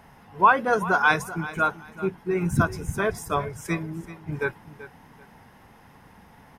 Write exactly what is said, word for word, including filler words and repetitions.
Why does the ice cream truck keep playing such a sad song seen in the